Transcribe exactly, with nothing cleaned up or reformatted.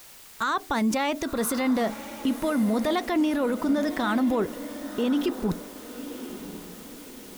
ആ പഞ്ചായത്ത് പ്രസിഡന്റ് ഇപ്പോൾ മുതലക്കണ്ണീർ ഒഴുക്കുന്നത് കാണുമ്പോൾ എനിക്ക്